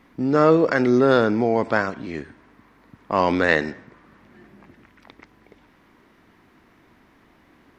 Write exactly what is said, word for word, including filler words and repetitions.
know and learn more about you. Amen.